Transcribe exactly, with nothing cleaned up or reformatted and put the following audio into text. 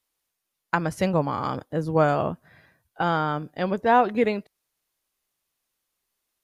I'm a single mom as well. Um, and without getting